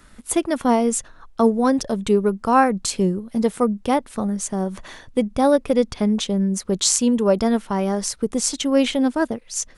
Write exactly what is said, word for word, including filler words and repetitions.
It signifies a want of due regard to and a forgetfulness of the delicate attentions which seem to identify us with the situation of others.